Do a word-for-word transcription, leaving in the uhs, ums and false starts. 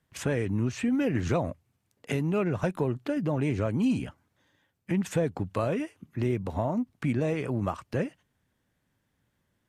Fais-nous sumer le gens et nous le récolter dans les janires. Une fois coupé, les branques pilées ou martées,